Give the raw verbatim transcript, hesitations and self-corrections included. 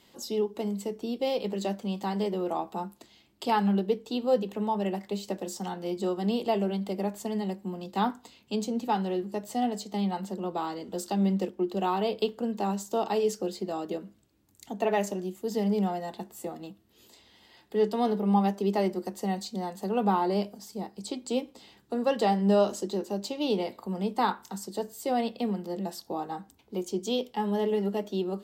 Sviluppa iniziative e progetti in Italia ed Europa, che hanno l'obiettivo di promuovere la crescita personale dei giovani, la loro integrazione nelle comunità, incentivando l'educazione alla cittadinanza globale, lo scambio interculturale e il contrasto ai discorsi d'odio, attraverso la diffusione di nuove narrazioni. Progetto Mondo promuove attività di educazione alla cittadinanza globale, ossia E C G, coinvolgendo società civile, comunità, associazioni e mondo della scuola. L'E C G è un modello educativo